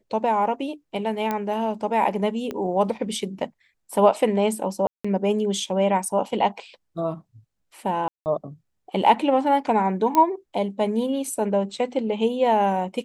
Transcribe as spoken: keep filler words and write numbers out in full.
طابع عربي إلا إن هي عندها طابع أجنبي وواضح بشدة، سواء في الناس أو سواء في المباني والشوارع سواء في الأكل. اه اه آه. فالأكل مثلا كان عندهم البانيني، السندوتشات اللي هي